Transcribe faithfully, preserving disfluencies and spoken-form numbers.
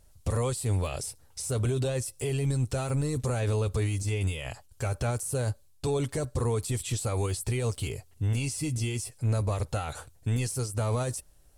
Просим вас соблюдать элементарные правила поведения, кататься только против часовой стрелки, не сидеть на бортах, не создавать